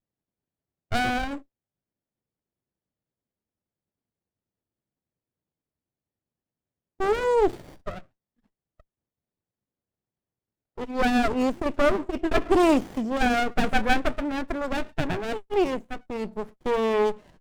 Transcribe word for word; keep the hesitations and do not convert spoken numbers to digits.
Ah, ufa! Uau, isso ficou um título triste, João. Casablanca também é outro lugar que está na minha lista aqui, porque